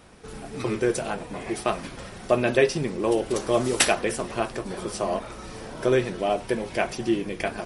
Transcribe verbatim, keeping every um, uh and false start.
คอมพิวเตอร์จะอ่านออกมาให้ฟังตอนนั้นได้ที่หนึ่งโลกแล้วก็มีโอกาสได้สัมภาษณ์กับ Microsoft ก็เลยเห็นว่าเป็นโอกาสที่ดีในการหา